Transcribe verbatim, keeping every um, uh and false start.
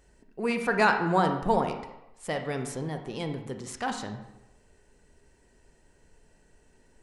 "We've forgotten one point," said Remsen at the end of the discussion.